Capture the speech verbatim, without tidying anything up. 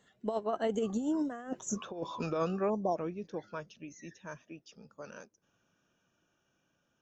با قاعدگی مغز تخمدان را برای تخمک ریزی تحریک می‌کند.